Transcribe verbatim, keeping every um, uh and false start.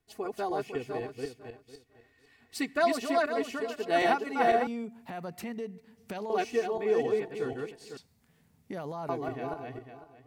That's what fellowship is. See, fellowship in church today, how many of you have attended fellowship meals at church? Yeah, a lot of you have.